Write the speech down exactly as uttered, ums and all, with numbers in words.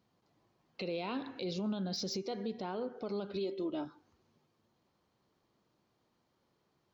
Crear és una necessitat vital per la criatura.